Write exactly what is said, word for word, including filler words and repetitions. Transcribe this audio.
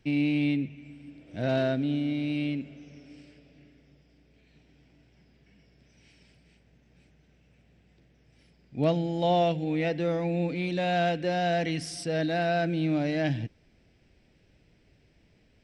آمين. والله يدعو إلى دار السلام ويهدي